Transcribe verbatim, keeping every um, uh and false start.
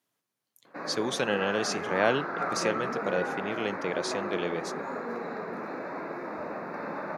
Se usa en análisis real, especialmente para definir la integración de Lebesgue.